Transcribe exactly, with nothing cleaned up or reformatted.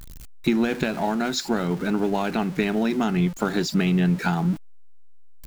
He lived at Arnos Grove and relied on family money for his main income.